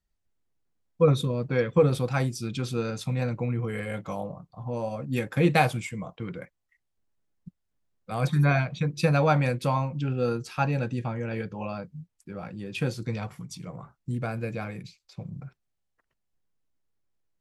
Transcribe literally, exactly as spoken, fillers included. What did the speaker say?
或者说对，或者说它一直就是充电的功率会越来越高嘛，然后也可以带出去嘛，对不对？然后现在现现在外面装就是插电的地方越来越多了，对吧？也确实更加普及了嘛，一般在家里充的。